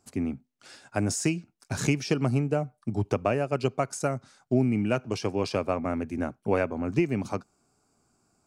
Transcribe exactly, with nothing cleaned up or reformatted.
מפגינים. הנשיא, אחיו של מהינדה, גוטבאיה רג'פקסה, הוא נמלט בשבוע שעבר מהמדינה. הוא היה במלדיבים, אחר